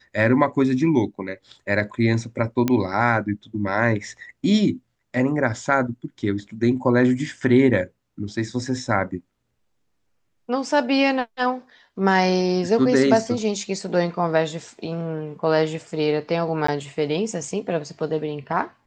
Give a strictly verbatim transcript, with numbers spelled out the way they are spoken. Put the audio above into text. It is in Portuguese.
Era uma coisa de louco, né? Era criança pra todo lado e tudo mais. E era engraçado porque eu estudei em colégio de freira. Não sei se você sabe. Não sabia, não. Mas eu conheço Estudei, bastante gente que estudou em colégio de, em colégio de freira. Tem alguma diferença, assim, para você poder brincar?